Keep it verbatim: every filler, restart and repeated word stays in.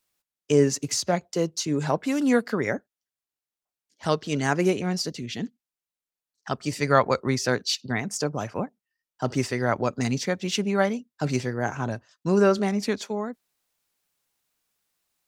is expected to help you in your career, help you navigate your institution, help you figure out what research grants to apply for, help you figure out what manuscript you should be writing, help you figure out how to move those manuscripts forward.